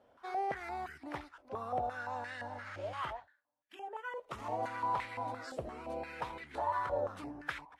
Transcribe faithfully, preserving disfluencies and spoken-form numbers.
Give me